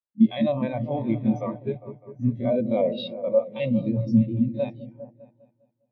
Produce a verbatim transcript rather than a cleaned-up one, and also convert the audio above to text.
Wie einer meiner Vorredner sagte, sind wir alle gleich, aber einige sind eben gleich.